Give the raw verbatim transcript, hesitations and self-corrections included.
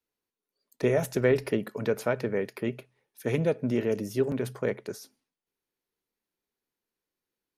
Der Erste Weltkrieg und der Zweite Weltkrieg verhinderten die Realisierung des Projektes.